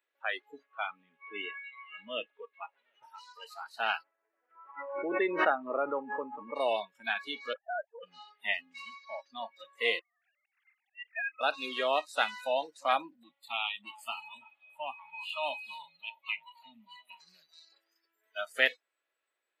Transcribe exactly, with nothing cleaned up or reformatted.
ภัยคุกคามนิวเคลียร์ละเมิดกฎบัตรสหประชาชาติปูตินสั่งระดมพลสำรองขณะที่ประชาชนแห่หนีออกนอกประเทศรัฐนิวยอร์กสั่งฟ้องทรัมป์บุตรชายบุตรสาวข้อหาช่อโกงและแต่งข้อมูลการเงินและเฟด